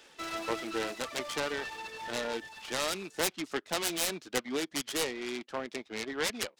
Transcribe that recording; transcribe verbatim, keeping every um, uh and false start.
Welcome to Nutmeg Chatter. Uh, John, thank you for coming in to W A P J Torrington Community Radio.